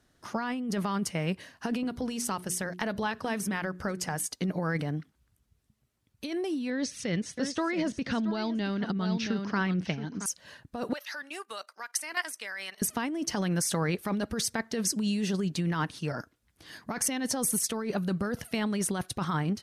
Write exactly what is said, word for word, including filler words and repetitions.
Crying Devontae hugging a police officer at a Black Lives Matter protest in Oregon. In the years since, the story has become well known among true crime fans. But with her new book, Roxana Asgharian is finally telling the story from the perspectives we usually do not hear. Roxana tells the story of the birth families left behind,